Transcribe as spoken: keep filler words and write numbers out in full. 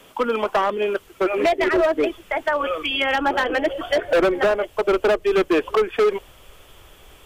كل المتعاملين الاقتصاديين. ماذا عن وظيفة التزوج في رمضان؟ ما نفس رمضان بقدرة ربي لاباس، كل شيء